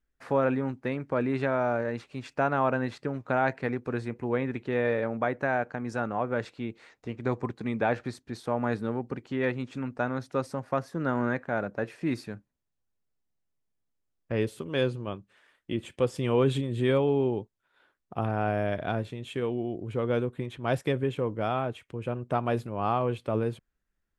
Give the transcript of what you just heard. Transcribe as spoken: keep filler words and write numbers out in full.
fora ali um tempo ali, já acho que a gente tá na hora, né, de ter um craque ali, por exemplo, o Endrick é um baita camisa nove, eu acho que tem que dar oportunidade pra esse pessoal mais novo, porque a gente não tá numa situação fácil não, né, cara? Tá difícil. É isso mesmo, mano. E tipo assim, hoje em dia o, a, a gente, o, o jogador que a gente mais quer ver jogar, tipo, já não tá mais no auge, tá